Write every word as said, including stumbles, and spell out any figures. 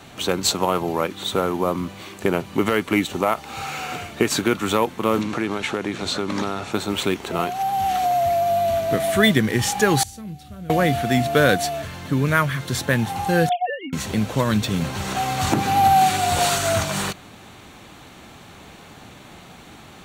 percent survival rate. So um, you know, we're very pleased with that. It's a good result, but I'm pretty much ready for some uh, for some sleep tonight. But freedom is still some time away for these birds, who will now have to spend thirty days in quarantine.